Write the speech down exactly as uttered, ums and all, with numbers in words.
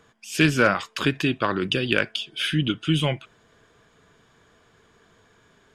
César, traité par le Gaillac, fut de plus en plus